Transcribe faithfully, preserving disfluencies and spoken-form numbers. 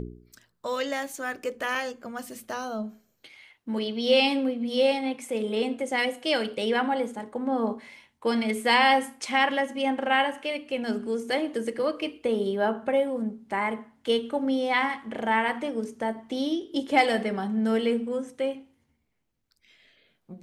Hola, Suar, ¿qué tal? ¿Cómo has estado? Muy bien, muy bien, excelente. Sabes que hoy te iba a molestar como con esas charlas bien raras que, que nos gustan, entonces como que te iba a preguntar qué comida rara te gusta a ti y que a los demás no les guste.